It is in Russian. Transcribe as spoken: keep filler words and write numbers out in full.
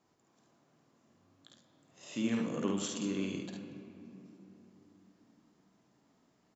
фильм русский рейд